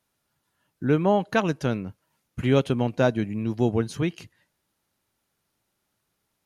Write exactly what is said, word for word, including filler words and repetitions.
Le mont Carleton, plus haute montagne du Nouveau-Brunswick,